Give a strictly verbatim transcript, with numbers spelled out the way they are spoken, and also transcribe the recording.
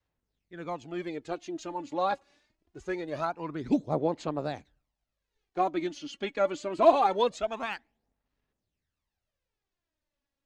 You know, God's moving and touching someone's life. The thing in your heart ought to be, oh, I want some of that. God begins to speak over someone, oh, I want some of that.